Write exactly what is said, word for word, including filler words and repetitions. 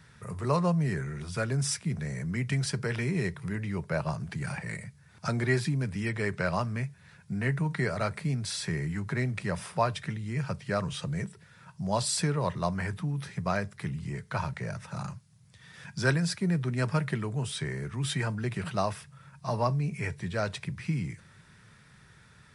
Vladimir Zelensky ने meeting से पहले एक वीडियो पैगाम दिया है। अंग्रेजी में दिए गए पैगाम में नेटो के अराकीन से यूक्रेन की अफवाज के लिए हथियारों समेत मुअस्सिर और लामहदूद हिमायत के लिए कहा गया था। ज़ेलेंस्की ने दुनिया भर के लोगों से रूसी हमले के खिलाफ अवामी एहतिजाज की भी